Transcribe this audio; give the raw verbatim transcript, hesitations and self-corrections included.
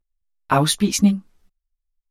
Afspisning